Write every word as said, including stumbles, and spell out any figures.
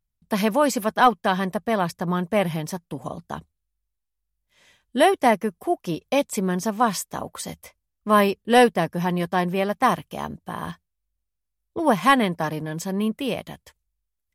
jotta he voisivat auttaa häntä pelastamaan perheensä tuholta. Löytääkö Kuki etsimänsä vastaukset, vai löytääkö hän jotain vielä tärkeämpää? Lue hänen tarinansa, niin tiedät.